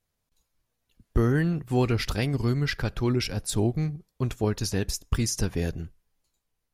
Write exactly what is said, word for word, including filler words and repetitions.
Byrne wurde streng römisch-katholisch erzogen und wollte selbst Priester werden.